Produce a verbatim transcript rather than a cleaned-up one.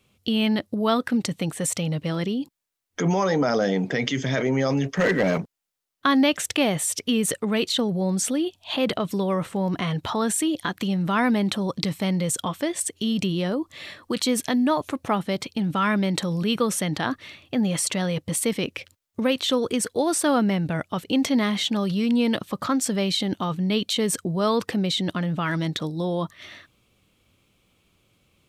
Ian, welcome to Think Sustainability. Good morning, Marlene. Thank you for having me on the program. Our next guest is Rachel Walmsley, Head of Law Reform and Policy at the Environmental Defenders Office, E D O, which is a not-for-profit environmental legal centre in the Australia Pacific. Rachel is also a member of International Union for Conservation of Nature's World Commission on Environmental Law.